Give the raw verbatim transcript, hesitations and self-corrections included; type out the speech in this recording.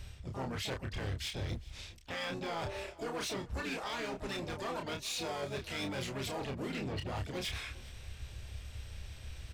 the former Secretary of State. And uh, there were some pretty eye-opening developments uh, that came as a result of reading those documents.